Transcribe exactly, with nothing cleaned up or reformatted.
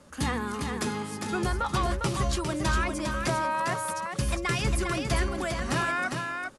Clowns. Remember all the things that you and I did first? And now you're doing them with her.